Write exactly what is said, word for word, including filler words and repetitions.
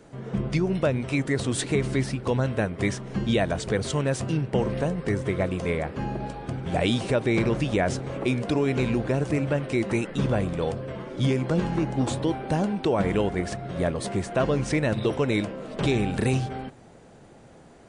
Dio un banquete a sus jefes y comandantes y a las personas importantes de Galilea. La hija de Herodías entró en el lugar del banquete y bailó. Y el baile gustó tanto a Herodes y a los que estaban cenando con él, que el rey